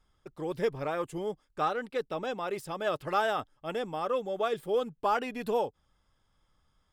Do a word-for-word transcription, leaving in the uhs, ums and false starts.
ક્રોધે ભરાયો છું કારણ કે તમે મારી સામે અથડાયાં અને મારો મોબાઈલ ફોન પાડી દીધો.